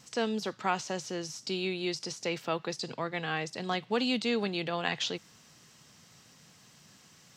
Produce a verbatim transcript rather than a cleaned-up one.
systems or processes do you use to stay focused and organized? And like, what do you do when you don't actually